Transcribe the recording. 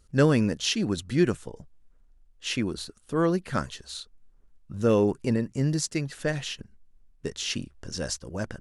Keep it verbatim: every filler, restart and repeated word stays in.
knowing that she was beautiful. She was thoroughly conscious, though in an indistinct fashion, that she possessed a weapon.